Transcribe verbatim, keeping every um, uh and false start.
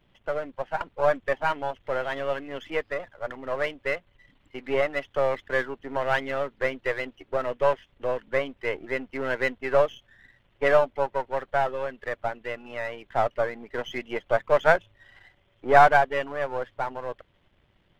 esto empezamos, o empezamos por el año dos mil siete, la número veinte, si bien estos tres últimos años, veinte, veinte, bueno, dos, dos, veinte y veintiuno y veintidós, quedó un poco cortado entre pandemia y falta de microsit y estas cosas, y ahora de nuevo estamos otra